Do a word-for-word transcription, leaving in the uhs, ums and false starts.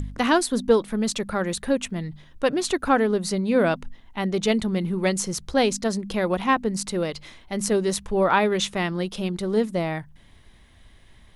The house was built for Mister Carter's coachman, but Mister Carter lives in Europe, and the gentleman who rents his place doesn't care what happens to it, and so this poor Irish family came to live there.